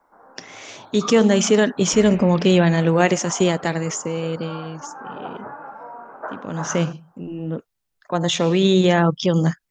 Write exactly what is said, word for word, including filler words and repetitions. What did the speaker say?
¿Y qué onda? ¿Hicieron, hicieron como que iban a lugares así, atardeceres, eh, tipo, no sé, no- cuando llovía o qué onda?